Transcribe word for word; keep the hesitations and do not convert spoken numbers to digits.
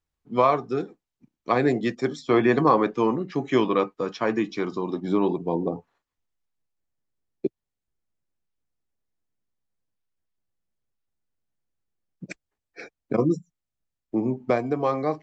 Vardı. Aynen getir. Söyleyelim Ahmet'e onu. Çok iyi olur hatta. Çay da içeriz orada. Güzel olur valla. Yalnız hı hı, bende mangal